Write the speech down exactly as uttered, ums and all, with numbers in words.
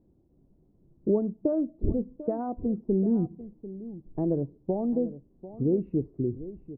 One touched his cap in salute and responded graciously.